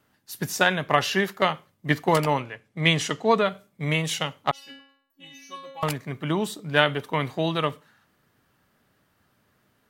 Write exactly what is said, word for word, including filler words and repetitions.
специальная прошивка Bitcoin Only. Меньше кода, меньше ошибок. И еще дополнительный плюс для биткоин-холдеров.